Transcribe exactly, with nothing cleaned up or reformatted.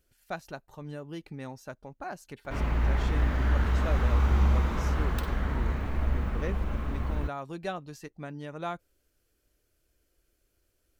fasse la première brique, mais on s'attend pas à ce qu'elle fasse toute la chaîne ou quoi que ce soit. Alors, ici, bref, mais quand on la regarde de cette manière-là,